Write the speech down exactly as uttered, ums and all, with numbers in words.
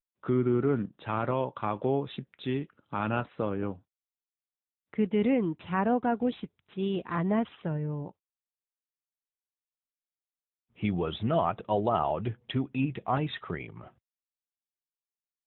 그들은 자러 가고 싶지 않았어요. 그들은 자러 가고 싶지 않았어요. He was not allowed to eat ice cream.